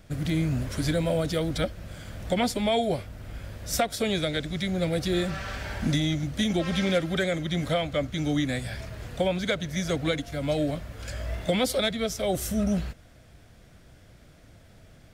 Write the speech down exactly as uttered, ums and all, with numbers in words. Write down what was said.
kuti mufuzira mawa chauta komanso mauwa sakusonyeza ngati kuti mwina mwache ndi mpingo kuti mwina tikutenga kuti mkhala mka mpingo wina ya koma muzikapitiriza kulalikira mauwa komanso anatipasa ufulu